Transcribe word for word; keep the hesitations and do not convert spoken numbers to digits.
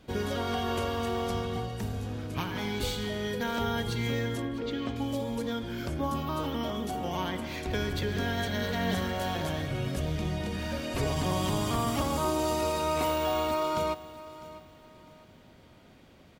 爱是那久久不能忘怀的眷恋。